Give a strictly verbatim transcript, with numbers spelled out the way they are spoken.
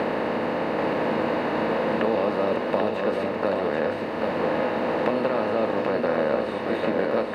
दो हज़ार पाँच का सिक्का जो है पंद्रह हज़ार रुपये का है आज किसी में का